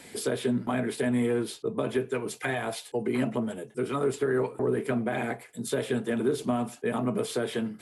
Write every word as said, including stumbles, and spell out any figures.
session, my understanding is the budget that was passed will be implemented. There's another scenario where they come back in session at the end of this month, the omnibus session,